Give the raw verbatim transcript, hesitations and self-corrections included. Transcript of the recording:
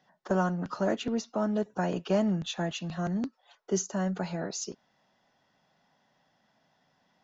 The London clergy responded by again charging Hunn, this time for heresy.